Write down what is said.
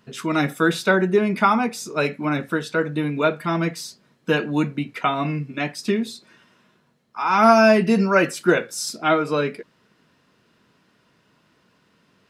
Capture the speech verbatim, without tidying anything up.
When I first started doing comics, like when I first started doing webcomics that would become Nextus, I didn't write scripts. I was like,